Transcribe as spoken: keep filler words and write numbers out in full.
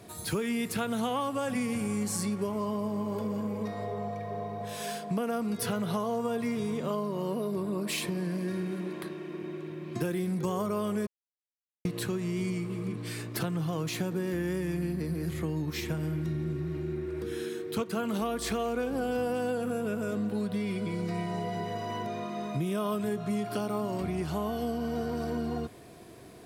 تویی تنها ولی زیبا، منم تنها ولی عاشق. در این باران تویی تنها شب روشن، تو تنها چاره‌ام بودی میان بیقراری ها.